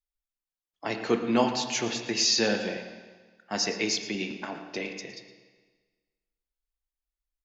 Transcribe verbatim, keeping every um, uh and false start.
I could not trust this survey, as it is being outdated.